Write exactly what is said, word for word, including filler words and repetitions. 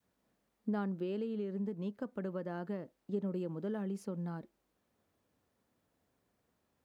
நான் வேலையிலிருந்து நீக்கப்படுவதாக என்னுடைய முதலாளி சொன்னார்.